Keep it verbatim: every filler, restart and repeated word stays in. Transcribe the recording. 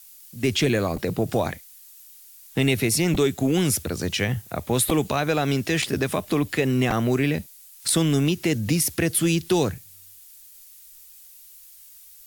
de celelalte popoare. În Efeseni doi cu unsprezece, apostolul Pavel amintește de faptul că neamurile sunt numite disprețuitori.